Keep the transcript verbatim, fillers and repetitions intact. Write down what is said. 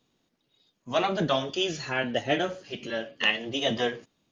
One of the donkeys had the head of Hitler and the other